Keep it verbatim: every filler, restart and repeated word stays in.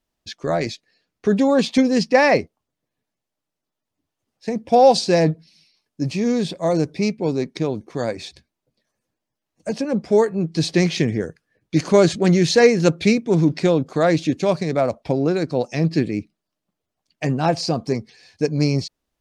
Christ perdures to this day. Saint Paul said, the Jews are the people that killed Christ. That's an important distinction here, because when you say the people who killed Christ, you're talking about a political entity and not something that means